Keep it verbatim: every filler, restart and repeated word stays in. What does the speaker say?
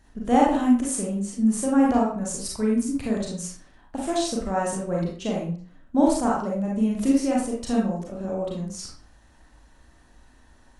But there behind the scenes, in the semi-darkness of screens and curtains, a fresh surprise awaited Jane, more startling than the enthusiastic tumult of her audience.